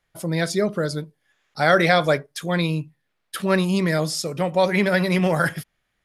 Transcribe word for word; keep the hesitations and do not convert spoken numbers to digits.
from the S E O president, I already have like twenty, twenty emails, so don't bother emailing anymore.